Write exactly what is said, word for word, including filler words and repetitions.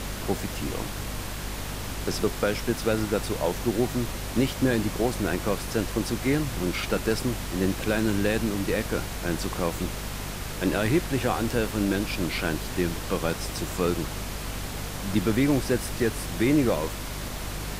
profitieren. Es wird beispielsweise dazu aufgerufen, nicht mehr in die großen Einkaufszentren zu gehen und stattdessen in den kleinen Läden um die Ecke einzukaufen. Ein erheblicher Anteil von Menschen scheint dem bereits zu folgen. Die Bewegung setzt jetzt weniger auf